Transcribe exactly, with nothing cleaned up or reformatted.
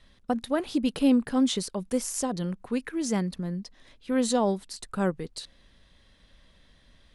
But when he became conscious of this sudden, quick resentment, he resolved to curb it.